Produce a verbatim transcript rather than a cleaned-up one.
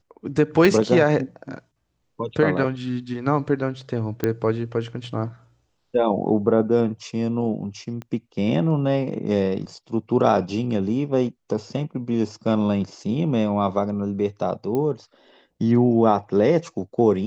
Depois que a. Basicamente, pode Perdão falar. de, de. Não, perdão de interromper, pode, pode continuar. Então, o Bragantino, um time pequeno, né, é, estruturadinho ali, vai estar sempre beliscando lá em cima, é uma vaga na Libertadores. E o Atlético, o Corinthians,